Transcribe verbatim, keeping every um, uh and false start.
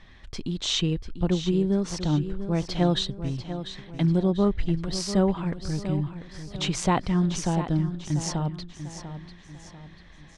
To each sheep but a wee little stump where a tail should be, and little Bo Peep was so heartbroken that she sat down beside them and sobbed.